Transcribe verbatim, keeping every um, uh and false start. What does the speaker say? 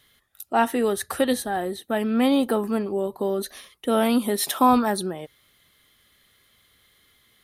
Laffey was criticised by many government workers during his term as mayor.